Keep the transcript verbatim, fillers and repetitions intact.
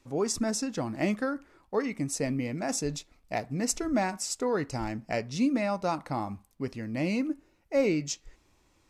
voice message on Anchor, or you can send me a message at mister matts storytime at gmail dot com with your name, age,